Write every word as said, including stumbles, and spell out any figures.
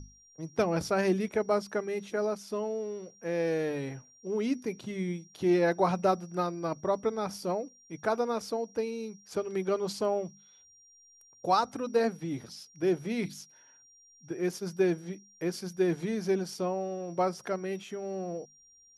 Então, essa relíquia, basicamente, elas são é, um item que, que é guardado na, na própria nação, e cada nação tem, se eu não me engano, são quatro devirs. Devirs, esses, devi, esses devirs, eles são basicamente um,